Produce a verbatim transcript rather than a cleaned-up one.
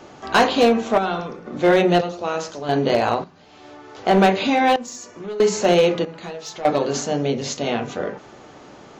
I came from very middle-class Glendale, and my parents really saved and kind of struggled to send me to Stanford.